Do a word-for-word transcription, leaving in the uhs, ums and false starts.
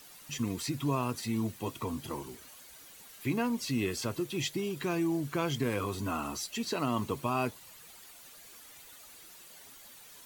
situáciu pod kontrolu. Financie sa totiž týkajú každého z nás, či sa nám to páči.